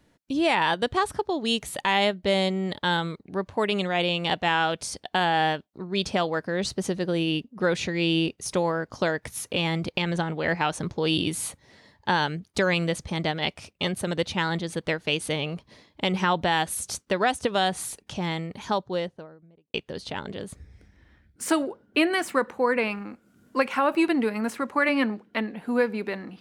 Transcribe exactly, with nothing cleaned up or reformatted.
Yeah, the past couple of weeks, I have been um, reporting and writing about uh, retail workers, specifically grocery store clerks and Amazon warehouse employees um, during this pandemic and some of the challenges that they're facing and how best the rest of us can help with or mitigate those challenges. So in this reporting, like, how have you been doing this reporting and, and who have you been